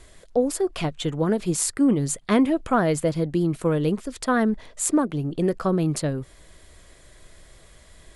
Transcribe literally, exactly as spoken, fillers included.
also captured one of his schooners and her prize that had been for a length of time smuggling in the Carmento.